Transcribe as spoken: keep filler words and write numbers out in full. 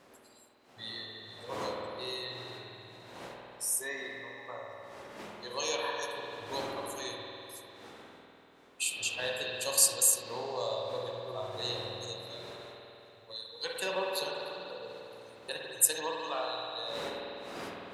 بيجرب ايه ازاي ان هم يغير حياتهم كلهم حرفيا، مش مش حياه الشخص بس اللي هو هو بيعمل العمليه وكده. وغير كده برضه زي ما انت بتقول الجانب الانساني برضه